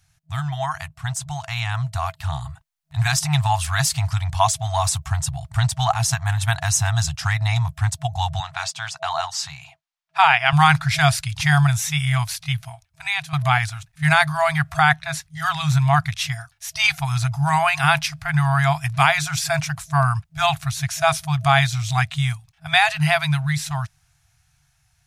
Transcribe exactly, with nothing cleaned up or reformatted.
Learn more at principal a m dot com. Investing involves risk, including possible loss of principal. Principal Asset Management S M is a trade name of Principal Global Investors, L L C. Hi, I'm Ron Kruszewski, Chairman and C E O of Stifel Financial Advisors. If you're not growing your practice, you're losing market share. Stifel is a growing, entrepreneurial, advisor-centric firm built for successful advisors like you. Imagine having the resource